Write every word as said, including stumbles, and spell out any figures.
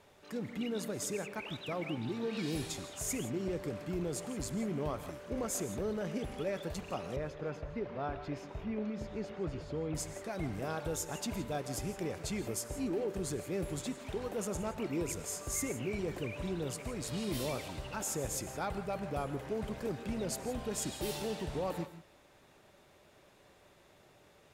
Campinas vai ser a capital do meio ambiente. Semeia Campinas dois mil e nove. Uma semana repleta de palestras, debates, filmes, exposições, caminhadas, atividades recreativas e outros eventos de todas as naturezas. Semeia Campinas dois mil e nove. Acesse w w w ponto campinas ponto s p ponto gov.